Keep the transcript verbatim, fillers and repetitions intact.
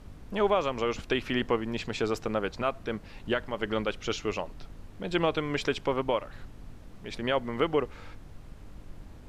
Nie uważam, że już w tej chwili powinniśmy się zastanawiać nad tym, jak ma wyglądać przyszły rząd. Będziemy o tym myśleć po wyborach. Jeśli miałbym wybór,